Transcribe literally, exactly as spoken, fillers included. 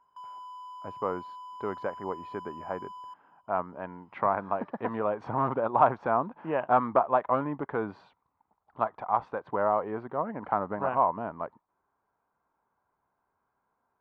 I suppose, do exactly what you said that you hated, um, and try and like emulate some of that live sound. Yeah. Um, but like only because, like to us, that's where our ears are going, and kind of being right. like, oh man, like